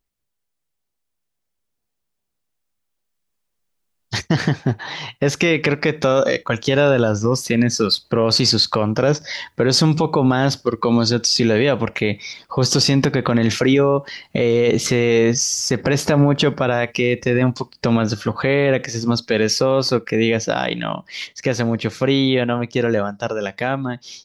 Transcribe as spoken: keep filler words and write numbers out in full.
Es que creo que to- eh, cualquiera de las dos tiene sus pros y sus contras, pero es un poco más por cómo es tu estilo de vida, porque justo siento que con el frío eh, se, se presta mucho para que te dé un poquito más de flojera, que seas más perezoso, que digas, ay no, es que hace mucho frío, no me quiero levantar de la cama.